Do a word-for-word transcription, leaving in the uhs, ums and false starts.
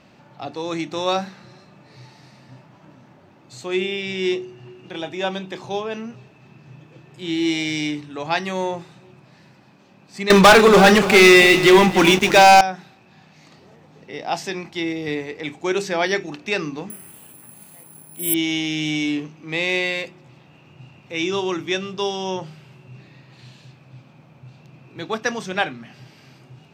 a todos y todas. Soy relativamente joven y los años, sin embargo, los años que llevo en política eh, hacen que el cuero se vaya curtiendo y me he ido volviendo, me cuesta emocionarme.